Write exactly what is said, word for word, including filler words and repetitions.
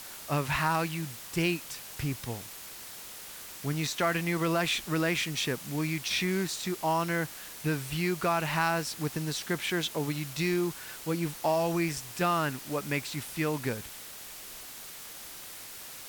of how you date people. When you start a new rela- relationship, will you choose to honor the view God has within the scriptures, or will you do what you've always done, what makes you feel good?